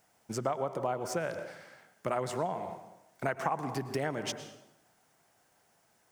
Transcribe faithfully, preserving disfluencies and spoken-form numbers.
It's about what the Bible said. But I was wrong, and I probably did damage.